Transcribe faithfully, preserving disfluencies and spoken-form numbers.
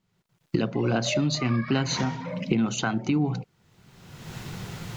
La población se emplaza en los antiguos